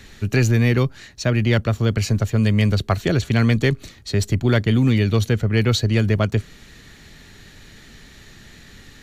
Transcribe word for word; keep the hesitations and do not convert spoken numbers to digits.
El tres de enero se abriría el plazo de presentación de enmiendas parciales. Finalmente, se estipula que el uno y el dos de febrero sería el debate